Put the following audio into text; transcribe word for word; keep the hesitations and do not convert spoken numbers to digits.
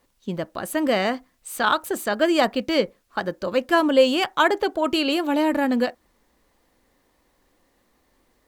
இந்த பசங்க சாக்ஸ சகதியாக்கிட்டு அத துவைக்காமலேயே அடுத்த போட்டியிலயும் விளையாடுறானுங்க.